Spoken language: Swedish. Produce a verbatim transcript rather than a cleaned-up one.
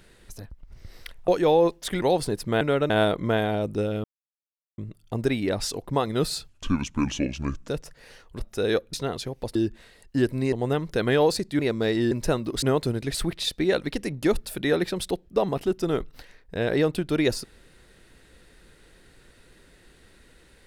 Och jag skulle vara avsnitt med nörden med Andreas och Magnus. Tv-spelsavsnittet. Och det, jag, så jag hoppas i, i ett ner, man nämnt det. Men jag sitter ju ner mig i Nintendo, så nu har jag inte hunnit Switch-spel. Vilket är gött, för det har liksom stått dammat lite nu. Jag är inte ute och reser.